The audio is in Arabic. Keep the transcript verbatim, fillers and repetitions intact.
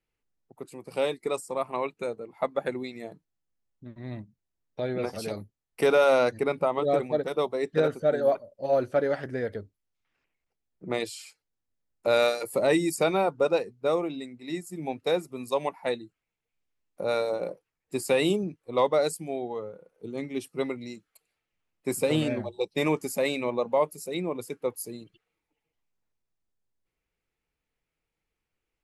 ما كنتش متخيل كده الصراحة، انا قلت ده الحبة حلوين يعني. مم. طيب اسال ماشي. يلا. كده كده انت عملت كده الفرق ريمونتادا وبقيت كده الفرق تلاتة اتنين وا- بقى. اه الفرق واحد ليا كده. ماشي. آه في اي سنة بدأ الدوري الانجليزي الممتاز بنظامه الحالي؟ آه تسعين اللي هو بقى اسمه آه، الانجليش بريمير ليج، تسعين تمام. ولا اتنين وتسعين ولا اربعة وتسعين ولا ستة وتسعين؟